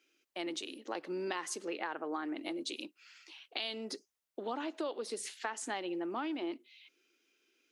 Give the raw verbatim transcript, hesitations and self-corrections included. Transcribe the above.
energy, like massively out of alignment energy. And what I thought was just fascinating in the moment,